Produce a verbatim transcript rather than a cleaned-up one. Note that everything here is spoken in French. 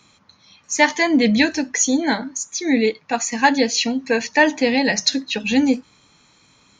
Certaines des biotoxines stimulées par ces radiations peuvent altérer la structure génétique.